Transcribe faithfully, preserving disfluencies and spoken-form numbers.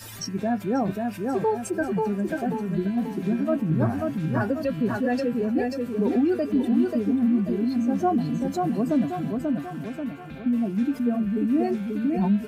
하시기도 하고요. 수도치가 가급적이거든요. 가급적 배출하실 때는 뭐 우유 같은 종류 같은 종류들을 씻어서 씻어서 먹어서 먹어서 먹어서 먹어서 먹어서 유리 주병 등은